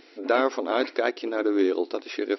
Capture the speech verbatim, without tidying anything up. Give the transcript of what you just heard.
Daarvan uit kijk je naar de wereld. Dat is je